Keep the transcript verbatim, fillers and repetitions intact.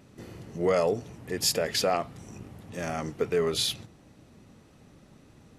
well, it stacks up, um, but there was